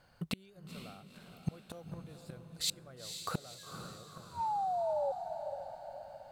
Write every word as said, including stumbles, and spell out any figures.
T ओनसोला मध्य प्रदेशजों सिमायाव खोला